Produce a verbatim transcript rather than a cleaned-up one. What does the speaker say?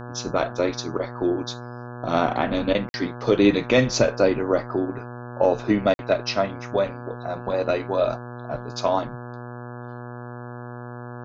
to that data record uh, and an entry put in against that data record of who made that change, when and where they were at the time.